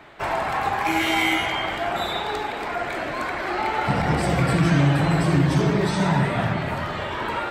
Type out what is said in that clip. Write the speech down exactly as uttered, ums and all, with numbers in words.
Substitution on penalty, Julius Shire.